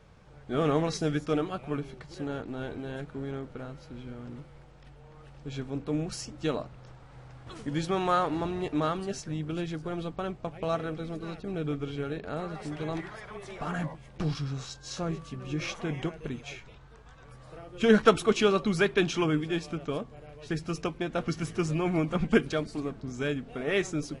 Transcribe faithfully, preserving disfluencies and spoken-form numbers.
Jo, no, vlastně Vito nemá kvalifikaci na, na, na nějakou jinou práci, že jo, no. Takže on to musí dělat. Když jsme má, má mě, má mě slíbili, že budeme za panem Paplardem, tak jsme to zatím nedodrželi a zatím to nám... Pane bože, zasajti, běžte dopryč. Že jak tam skočil za tu zeď ten člověk, viděli jste to? šli jste stopně a pusťte si to znovu, on tam úplně jumpl za tu zeď, úplně, jsem super.